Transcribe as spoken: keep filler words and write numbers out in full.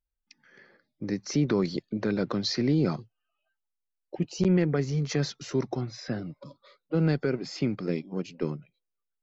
Decidoj de la konsilio kutime baziĝas sur konsento, do ne per simplaj voĉdonoj.